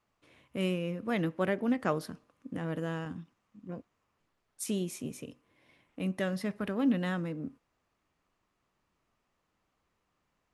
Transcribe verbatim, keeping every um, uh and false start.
Eh, bueno, por alguna causa, la verdad. no- Sí, sí, sí. Entonces, pero bueno, nada, me,